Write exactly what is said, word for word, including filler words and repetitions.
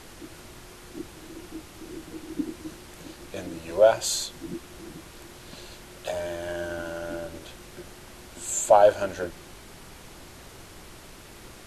in the U S and five hundred